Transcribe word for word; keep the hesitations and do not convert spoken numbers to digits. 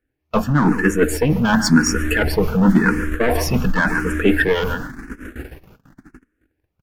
Of note is that Saint Maximus of Capsule Columbia prophesied the death of Patriarch